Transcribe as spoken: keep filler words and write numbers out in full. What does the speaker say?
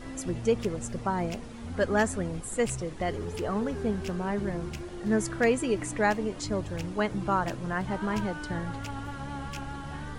It's ridiculous to buy it, but Leslie insisted that it was the only thing for my room, and those crazy, extravagant children went and bought it when I had my head turned.